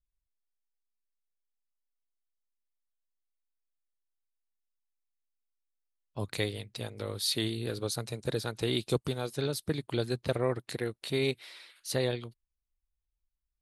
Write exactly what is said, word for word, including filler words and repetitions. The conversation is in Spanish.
Ok, entiendo. Sí, es bastante interesante. ¿Y qué opinas de las películas de terror? Creo que si hay algo